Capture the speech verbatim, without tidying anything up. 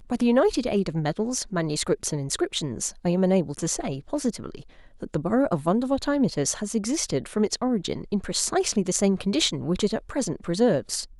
By the united aid of medals, manuscripts and inscriptions, I am enabled to say, positively, that the borough of Vondervotteimittis has existed from its origin in precisely the same condition which it at present preserves.